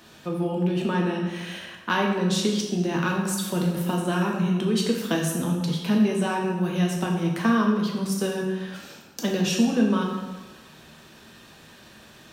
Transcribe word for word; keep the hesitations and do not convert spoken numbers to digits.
Verwoben durch meine eigenen Schichten der Angst vor dem Versagen hindurchgefressen. Und ich kann dir sagen, woher es bei mir kam. Ich musste in der Schule mal